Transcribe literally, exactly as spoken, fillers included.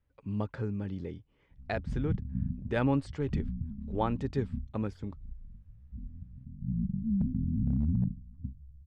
ꯃꯈꯜ ꯃꯔꯤ ꯂꯩ: ꯑꯦꯕꯁꯣꯂꯨꯠ, ꯗꯦꯃꯣꯟꯁꯇ꯭ꯔꯦꯇꯤꯚ, ꯀ꯭ꯋꯥꯟꯇꯤꯇꯤꯚ, ꯑꯃꯁꯨꯡ